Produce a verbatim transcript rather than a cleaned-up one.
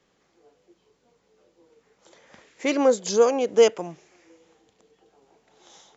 фильмы с джонни деппом